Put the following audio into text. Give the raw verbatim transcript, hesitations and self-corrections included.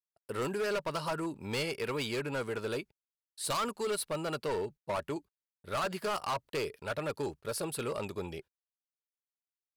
రెండు వేల పదహారు మే ఇరవై ఏడున విడుదలై సానుకూల స్పందనతో పాటు రాధికా ఆప్టే నటనకు ప్రశంసలు అందుకుంది.